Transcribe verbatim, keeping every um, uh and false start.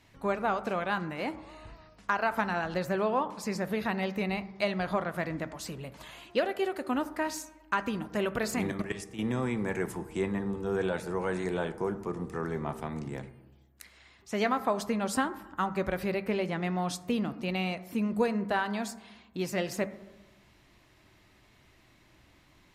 Cuerda otro grande, ¿eh? A Rafa Nadal, desde luego, si se fija en él, tiene el mejor referente posible. Y ahora quiero que conozcas a Tino, te lo presento. Mi nombre es Tino y me refugié en el mundo de las drogas y el alcohol por un problema familiar. Se llama Faustino Sanz, aunque prefiere que le llamemos Tino. Tiene cincuenta años y es el séptimo